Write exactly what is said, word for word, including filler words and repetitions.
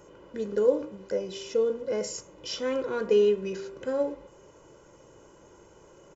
window that is shown as shine all day with pearl